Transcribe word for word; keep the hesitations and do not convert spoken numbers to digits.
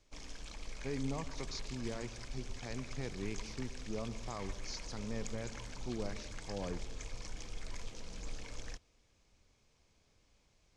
Ddraenog trotsgiaeth peipen cerrig llwydion ffawt tangnefedd Pwll Coed.